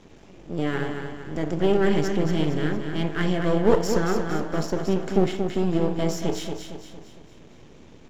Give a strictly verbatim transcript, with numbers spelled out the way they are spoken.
Yeah, the, the green one has two hands, huh? And I have a word sound, apostrophe push, P U S H.